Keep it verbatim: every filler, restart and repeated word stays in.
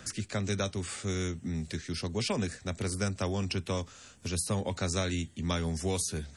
Wszystkich kandydatów, tych już ogłoszonych na prezydenta, łączy to, że są, okazali i mają włosy.